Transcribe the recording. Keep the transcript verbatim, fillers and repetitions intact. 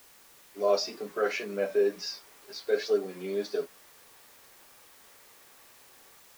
Lossy compression methods, especially when used,